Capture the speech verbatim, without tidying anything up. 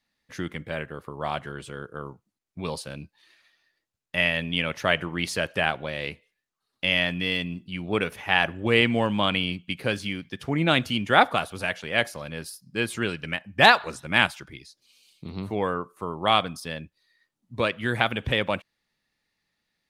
true competitor for Rodgers or, or Wilson, and, you know, tried to reset that way. And then you would have had way more money because you, the twenty nineteen draft class was actually excellent. Is this really the, that was the masterpiece mm-hmm. for, for Robinson, but you're having to pay a bunch